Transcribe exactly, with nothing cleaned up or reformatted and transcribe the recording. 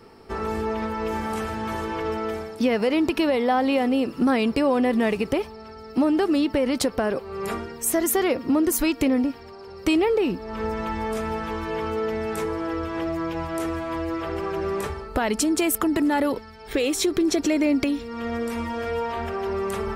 ఎవరింటికి వెళ్ళాలి అని మా ఇంటి ఓనర్ని అడిగితే ముందు మీ పేరే చెప్పారు. సరే సరే ముందు స్వీట్ తినండి తినండి. పరిచయం చేసుకుంటున్నారు, ఫేస్ చూపించట్లేదేంటి?